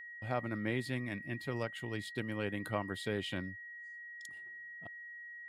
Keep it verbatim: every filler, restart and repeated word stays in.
have an amazing and intellectually stimulating conversation.